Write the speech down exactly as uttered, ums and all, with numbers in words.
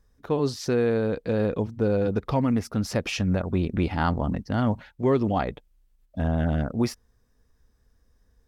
because uh, uh, of the, the common misconception that we, we have on it. Uh, worldwide, uh, we